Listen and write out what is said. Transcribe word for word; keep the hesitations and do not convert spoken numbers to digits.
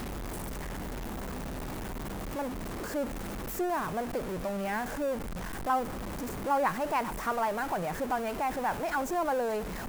มันคือเสื้อมันติดอยู่ตรงนี้คือเราเราอยากให้แกทำอะไรมากกว่านี้คือตอนนี้แกคือแบบไม่เอาเสื้อมาเลย